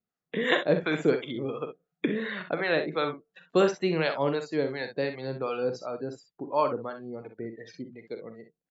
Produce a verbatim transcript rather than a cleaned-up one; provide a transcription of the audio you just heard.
I feel so evil. I mean, like, if I'm first thing, right, honestly, I mean, a ten million dollars, I'll just put all the money on the bed and sleep naked on it.